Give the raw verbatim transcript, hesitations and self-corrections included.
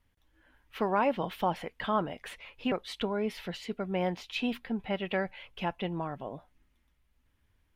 For rival Fawcett Comics, he wrote stories for Superman's chief competitor, Captain Marvel.